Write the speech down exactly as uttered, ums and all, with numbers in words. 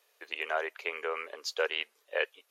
the United Kingdom and studied at